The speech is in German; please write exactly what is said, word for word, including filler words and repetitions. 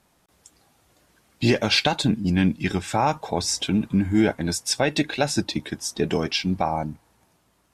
Wir erstatten Ihnen Ihre Fahrkosten in Höhe eines Zweite-Klasse-Tickets der Deutschen Bahn.